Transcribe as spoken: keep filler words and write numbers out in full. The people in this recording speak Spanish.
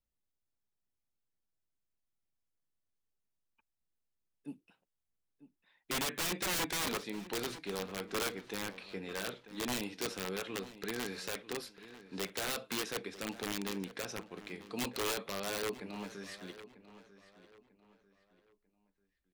Independientemente de los impuestos que la factura que tenga que generar, yo necesito saber los precios exactos de cada pieza que están poniendo en mi casa, porque ¿cómo te voy a pagar algo que no me estás explicando?